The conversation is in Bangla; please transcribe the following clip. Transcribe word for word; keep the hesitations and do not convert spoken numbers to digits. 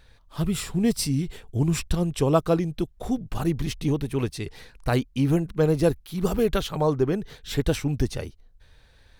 আমি শুনেছি অনুষ্ঠান চলাকালীন তো খুব ভারী বৃষ্টি হতে চলেছে, তাই ইভেন্ট ম্যানেজার কীভাবে এটা সামাল দেবেন সেটা শুনতে চাই।